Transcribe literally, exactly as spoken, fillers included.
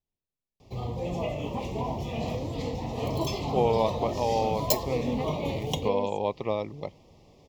¿O, a cua- o si es un disco o otro lugar?